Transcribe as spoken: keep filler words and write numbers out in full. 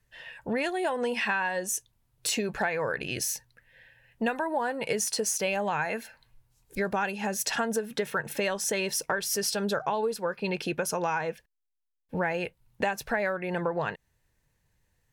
really only has two priorities. Number one is to stay alive. Your body has tons of different fail-safes. Our systems are always working to keep us alive, right? That's priority number one.